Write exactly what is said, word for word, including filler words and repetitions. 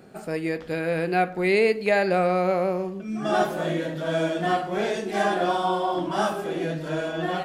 Feuilleton à pouet de galant, ma feuilleton à pouet de galant, ma feuilleton à